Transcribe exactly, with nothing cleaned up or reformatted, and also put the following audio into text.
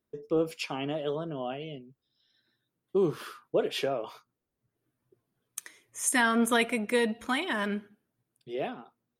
of China, Illinois, and oof, what a show. Sounds like a good plan. Yeah.